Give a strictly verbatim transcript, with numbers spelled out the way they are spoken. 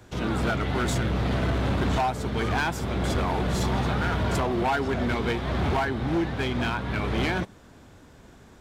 That a person could possibly ask themselves. So why would know they? Why would they not know the answer?